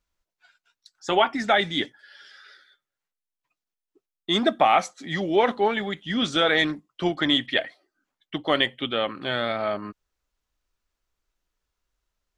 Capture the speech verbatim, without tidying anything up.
So what is the idea? In the past, you work only with user and token A P I to connect to the um,